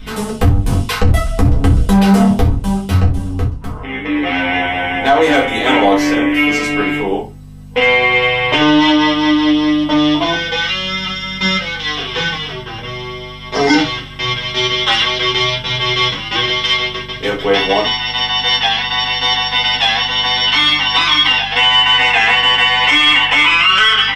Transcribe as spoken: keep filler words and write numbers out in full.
Now we have the analog synth. This is pretty cool. We have wave one.